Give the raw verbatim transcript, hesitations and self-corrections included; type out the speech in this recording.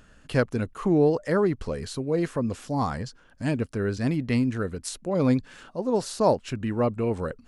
kept in a cool, airy place away from the flies, and if there is any danger of it spoiling, a little salt should be rubbed over it.